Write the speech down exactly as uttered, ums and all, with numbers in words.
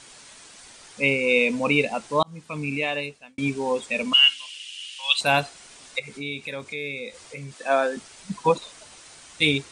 eh, morir a todos mis familiares, amigos, hermanos, cosas, eh, y creo que eh, ah, cos- sí,